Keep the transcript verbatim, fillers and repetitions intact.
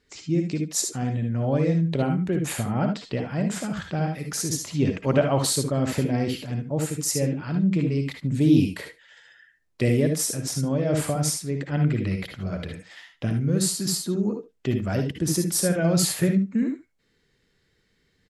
Hier gibt es einen neuen Trampelpfad, der einfach da existiert oder auch sogar vielleicht einen offiziell angelegten Weg, der jetzt als neuer Forstweg angelegt wurde. Dann müsstest du den Waldbesitzer rausfinden